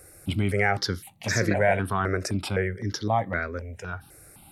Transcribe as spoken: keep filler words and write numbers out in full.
moving out of the heavy rail environment into into light rail, and uh,